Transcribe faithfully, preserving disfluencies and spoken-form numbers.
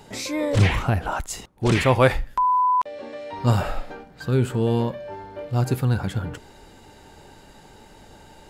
是有害垃圾，物理销毁。唉，所以说，垃圾分类还是很重要。